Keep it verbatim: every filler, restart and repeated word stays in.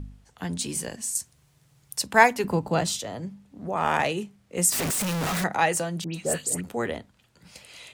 on Jesus. It's a practical question. Why is fixing our eyes on Jesus important?